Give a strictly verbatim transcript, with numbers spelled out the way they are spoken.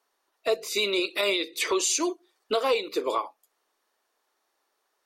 Ad d-tini ayen tettḥussu neɣ ayen tebɣa.